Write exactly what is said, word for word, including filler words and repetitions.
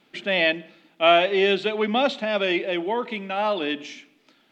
understand uh, is that we must have a, a working knowledge